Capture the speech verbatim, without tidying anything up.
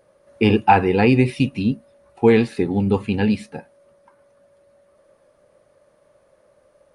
El Adelaide City fue el segundo finalista.